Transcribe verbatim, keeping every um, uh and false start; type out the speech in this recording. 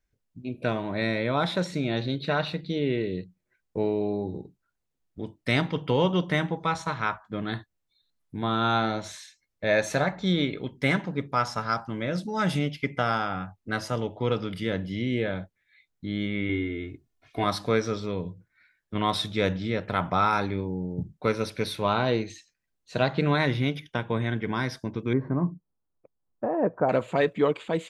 Então, é, eu acho assim, a gente acha que o, o tempo todo, o tempo passa rápido, né? Mas é, será que o tempo que passa rápido mesmo, ou a gente que está nessa loucura do dia a dia e com as coisas do, do nosso dia a dia, trabalho, coisas pessoais, será que não é a gente que está correndo demais com tudo isso, não? É, cara, faz, pior que faz